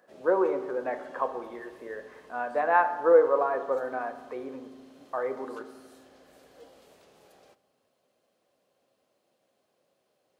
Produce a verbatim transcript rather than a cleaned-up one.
really into the next couple years here. Uh, that, that really relies whether or not they even are able to